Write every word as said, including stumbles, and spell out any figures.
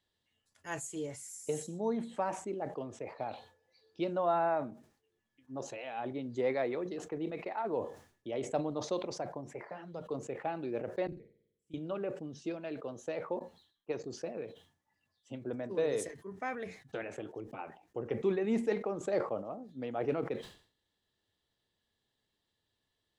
Así es. Es muy fácil aconsejar. ¿Quién no ha, no sé, alguien llega y, oye, es que dime qué hago? Y ahí estamos nosotros aconsejando, aconsejando, y de repente, si no le funciona el consejo, ¿qué sucede? Simplemente... Tú eres el culpable. Tú eres el culpable, porque tú le diste el consejo, ¿no? Me imagino que